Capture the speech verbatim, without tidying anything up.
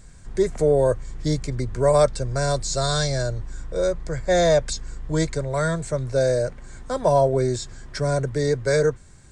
before he can be brought to Mount Zion. Uh, perhaps we can learn from that. I'm always trying to be a better